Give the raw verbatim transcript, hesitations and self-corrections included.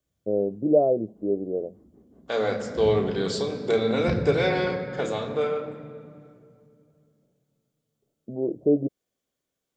Ee, Billie Eilish diye biliyorum. Evet, doğru biliyorsun. Dırırırırı, kazandın. Bu şey gibi